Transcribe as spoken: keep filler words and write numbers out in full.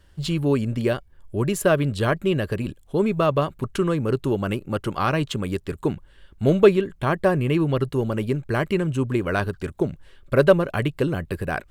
DGO India, ஒடிசாவின் ஜாட்னி நகரில் ஹோமி பாபா புற்றுநோய் மருத்துவமனை மற்றும் ஆராய்ச்சி மையத்திற்கும், மும்பையில் டாடா நினைவு மருத்துவமனையின் பிளாட்டினம் ஜூப்ளி வளாகத்திற்கும் பிரதமர் அடிக்கல் நாட்டுகிறார்.